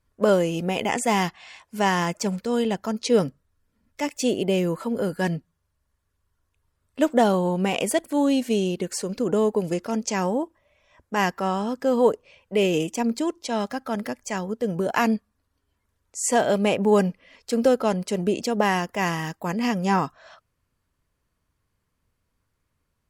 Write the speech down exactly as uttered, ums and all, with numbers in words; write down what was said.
bởi mẹ đã già và chồng tôi là con trưởng. Các chị đều không ở gần. Lúc đầu mẹ rất vui vì được xuống thủ đô cùng với con cháu. Bà có cơ hội để chăm chút cho các con các cháu từng bữa ăn. Sợ mẹ buồn, chúng tôi còn chuẩn bị cho bà cả quán hàng nhỏ.